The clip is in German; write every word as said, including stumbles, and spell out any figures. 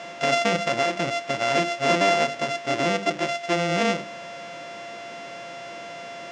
Verwaltungsbereich wurde auf das berühmte Bistum München